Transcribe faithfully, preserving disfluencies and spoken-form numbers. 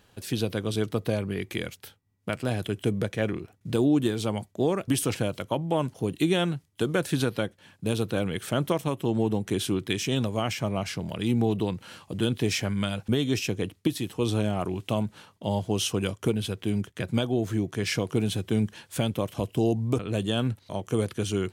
Fizetek azért a termékért, mert lehet, hogy többe kerül. De úgy érzem akkor, biztos lehetek abban, hogy igen, többet fizetek, de ez a termék fenntartható módon készült, és én a vásárlásommal, így módon, a döntésemmel mégiscsak egy picit hozzájárultam ahhoz, hogy a környezetünket megóvjuk, és a környezetünk fenntarthatóbb legyen a következő